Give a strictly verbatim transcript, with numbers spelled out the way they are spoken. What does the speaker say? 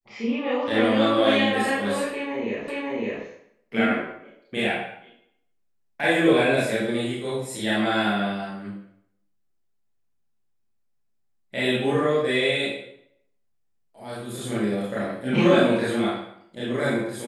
Sí, me gusta, Pero yo no voy a hay agarrar todo lo después, que me digas. claro. Mira, hay un lugar en la Ciudad de México que se llama mm, El Burro de... Ay, justo se me olvidó, espérame. El Burro de Moctezuma. El Burro de Moctezuma.